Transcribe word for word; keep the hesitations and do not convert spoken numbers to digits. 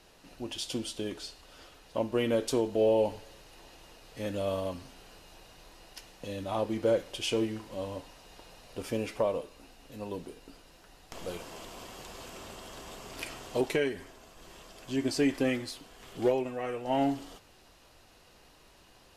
which is two sticks. So I'm bringing that to a boil, and um, and I'll be back to show you uh, the finished product in a little bit later. Okay, as you can see, things rolling right along.